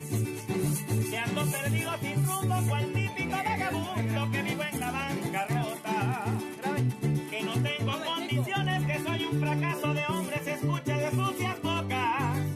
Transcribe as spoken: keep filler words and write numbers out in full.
Que ando perdido sin rumbo, cual típico vagabundo que vivo en la bancarrota. Que no tengo condiciones, que soy un fracaso de hombres, escucha de sucias bocas.